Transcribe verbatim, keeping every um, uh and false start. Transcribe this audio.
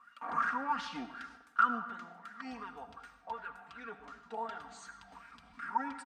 crushing, unbelievable, all the beautiful tones, roots